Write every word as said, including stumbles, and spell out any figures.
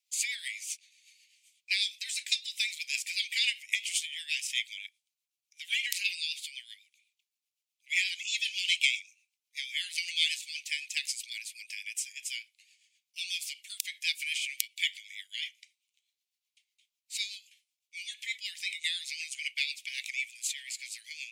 series. Now, there's a couple things with this, because I'm kind of interested in your guys' take on it. The Rangers haven't lost on the road. We have an even money game. You know, Arizona minus one ten, Texas minus one ten. It's, it's a almost a perfect definition of a pick-em here, right? So, more people are thinking Arizona's going to bounce back and even the series because they're home.